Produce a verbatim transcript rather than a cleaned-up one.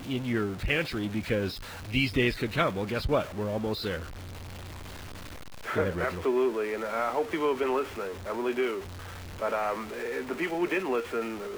in your pantry because these days could come. Well, guess what? We're almost there. Go ahead, Reginald. Absolutely, and I hope people have been listening. I really do. But um, the people who didn't listen,